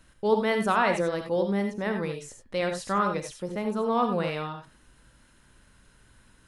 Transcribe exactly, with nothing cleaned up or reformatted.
Old men's eyes are like old men's memories. They are strongest for things a long way off.